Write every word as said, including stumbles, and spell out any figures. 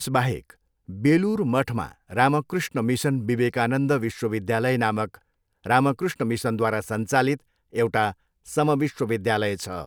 यसबाहेक बेलुर मठमा रामकृष्ण मिसन विवेकानन्द विश्वविद्यालय नामक रामकृष्ण मिसनद्वारा सञ्चालित एउटा समविश्वविद्यालय छ।